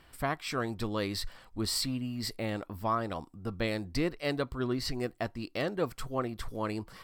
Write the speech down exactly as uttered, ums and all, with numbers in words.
manufacturing delays with C Ds and vinyl. The band did end up releasing it at the end of twenty twenty,